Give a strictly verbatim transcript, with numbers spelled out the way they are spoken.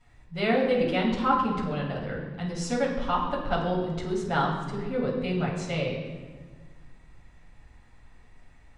There they began talking to one another, and the servant popped the pebble into his mouth to hear what they might say.